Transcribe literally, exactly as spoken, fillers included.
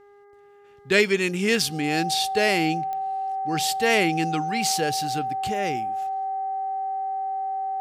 David and his men staying, were staying in the recesses of the cave.